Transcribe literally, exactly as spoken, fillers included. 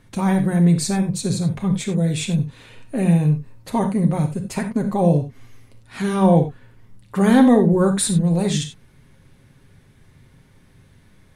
diagramming sentences and punctuation and talking about the technical, how grammar works in relation